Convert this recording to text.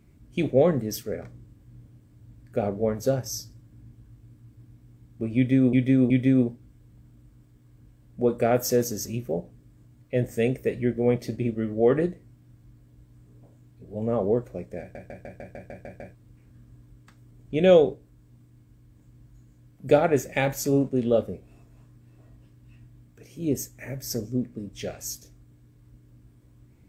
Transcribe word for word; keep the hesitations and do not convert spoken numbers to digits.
He warned Israel. God warns us. Will you do, you do, you do what God says is evil and think that you're going to be rewarded? It will not work like that. You know, God is absolutely loving, but he is absolutely just.